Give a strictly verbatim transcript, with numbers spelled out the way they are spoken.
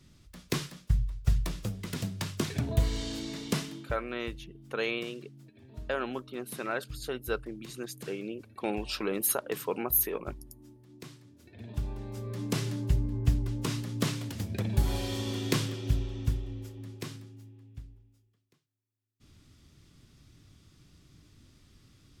Carnegie Training è una multinazionale specializzata in business training, consulenza e formazione.